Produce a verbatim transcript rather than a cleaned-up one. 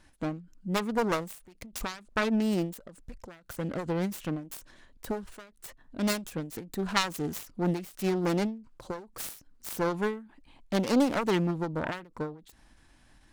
them. Nevertheless, they contrived by means of picklocks and other instruments to effect an entrance into houses. When they steal linen, cloaks, silver, and any other movable article which